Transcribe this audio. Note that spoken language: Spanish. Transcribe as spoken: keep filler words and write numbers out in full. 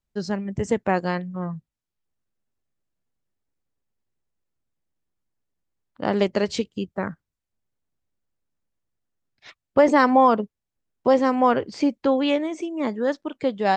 Usualmente se pagan, no, la letra chiquita. Pues amor, pues amor, si tú vienes y me ayudas, porque yo